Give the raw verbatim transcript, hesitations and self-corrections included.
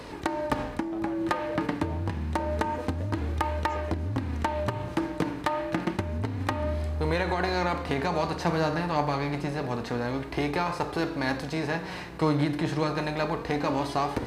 तो मेरे अकॉर्डिंग अगर आप ठेका बहुत अच्छा बजाते हैं तो आप आगे की चीज़ें बहुत अच्छी बजाएंगे। ठेका सबसे महत्व चीज़ है, कोई गीत की शुरुआत करने के लिए आपको ठेका बहुत साफ